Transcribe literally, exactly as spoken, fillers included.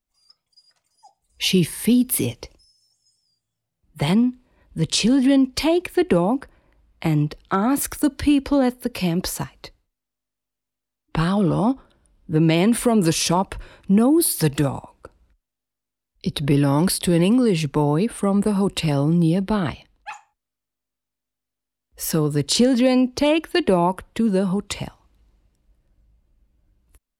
She feeds it. Then the children take the dog and ask the people at the campsite. Paolo, the man from the shop, knows the dog. It belongs to an English boy from the hotel nearby. So the children take the dog to the hotel.